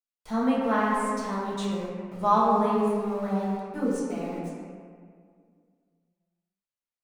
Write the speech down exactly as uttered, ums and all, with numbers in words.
Tell me glass, tell me true, of all the ladies in the land, who is fairest?